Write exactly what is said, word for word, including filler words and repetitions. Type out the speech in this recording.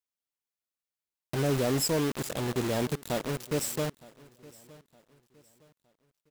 Anna Jansson ist eine gelernte Krankenschwester